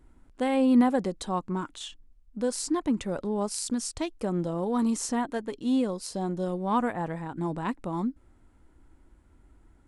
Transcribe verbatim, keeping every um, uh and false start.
They never did talk much. The snapping turtle was mistaken, though, when he said that the eels and the water adder had no backbone.